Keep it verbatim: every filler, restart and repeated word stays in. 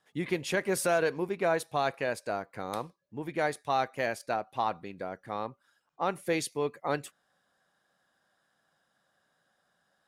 You can check us out at movie guys podcast dot com, movie guys podcast dot podbean dot com, on Facebook, on Twitter.